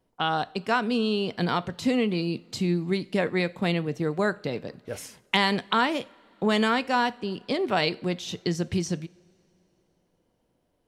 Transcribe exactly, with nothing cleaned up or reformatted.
uh, it got me an opportunity to re- get reacquainted with your work, David. Yes. And I, when I got the invite, which is a piece of